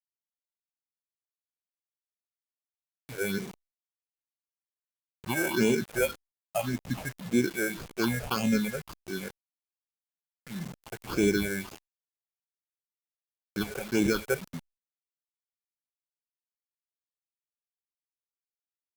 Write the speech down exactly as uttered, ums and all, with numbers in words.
E, ne oluyor? İşte, hani küçük bir e, oyun sahnelerine e, seyrelerek yapacaklar.